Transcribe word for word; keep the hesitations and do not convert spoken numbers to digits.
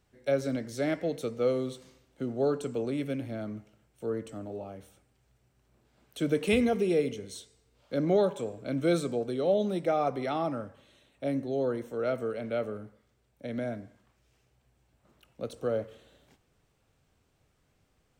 as an example to those who were to believe in him for eternal life. To the King of the ages, immortal, invisible, the only God, be honor and glory forever and ever. Amen. Let's pray.